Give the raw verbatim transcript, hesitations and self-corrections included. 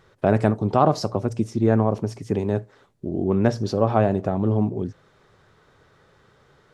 فانا كان كنت اعرف ثقافات كتير يعني، واعرف ناس كتير هناك، والناس بصراحه يعني تعاملهم